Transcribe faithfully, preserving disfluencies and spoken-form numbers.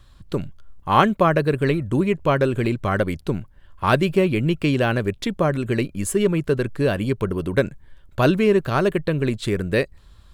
தும் ஆண் பாடகர்களை டூயட் பாடல்களில் பாடவைத்தும் அதிக எண்ணிக்கையிலான வெற்றிப் பாடல்களை இசையமைத்ததற்கு அறியப்படுவதுடன் பல்வேறு காலகட்டங்களைச் சேர்ந்த